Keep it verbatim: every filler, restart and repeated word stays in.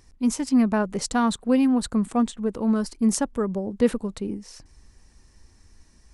In setting about this task, William was confronted with almost insuperable difficulties.